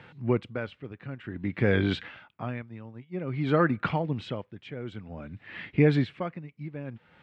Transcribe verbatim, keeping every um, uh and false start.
what's best for the country, because I am the only, you know, he's already called himself the chosen one. He has these fucking even